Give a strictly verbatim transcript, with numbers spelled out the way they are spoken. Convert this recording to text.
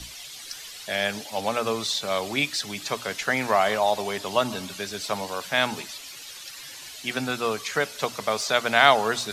And on one of those uh, weeks, we took a train ride all the way to London to visit some of our families. Even though the trip took about seven hours, the